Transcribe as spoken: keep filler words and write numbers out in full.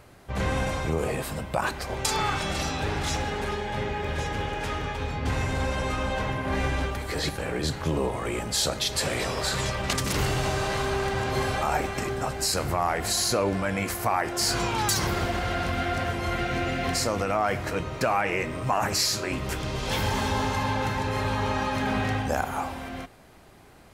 You're here for the battle. Because there is glory in such tales. I did not survive so many fights so that I could die in my sleep. Now,